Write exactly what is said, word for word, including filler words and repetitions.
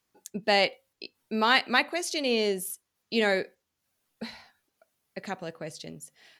but my my question is, you know, a couple of questions.